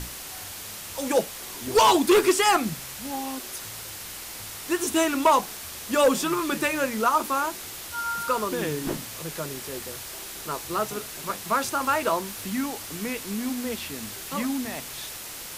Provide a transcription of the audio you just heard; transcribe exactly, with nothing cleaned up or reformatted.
Oh joh. Wow, druk eens M. What? Dit is de hele map. Yo, zullen we meteen naar die lava? Of kan dat nee. niet? Oh, dat kan niet, zeker. Nou, laten we... Waar, waar staan wij dan? View, mi, new mission. View oh. next.